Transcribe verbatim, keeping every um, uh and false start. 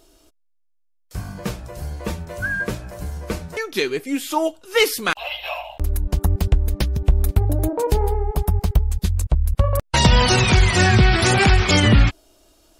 You do if you saw this man.